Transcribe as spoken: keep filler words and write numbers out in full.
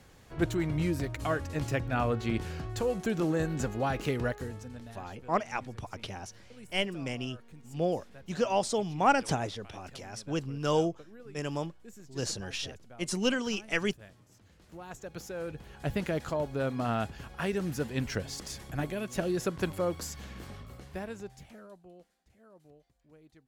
between music, art, and technology, told through the lens of Y K Records and the Nashville on Apple Podcasts, and many more. You could also monetize your podcast with no minimum listenership. It's literally everything. Last episode, I think I called them uh, items of interest. And I got to tell you something, folks. That is a terrible, terrible way to